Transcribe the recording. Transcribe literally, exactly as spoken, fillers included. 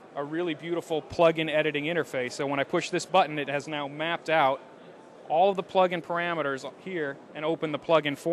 a really beautiful plugin editing interface. So when I push this button, it has now mapped out all of the plugin parameters here and opened the plugin for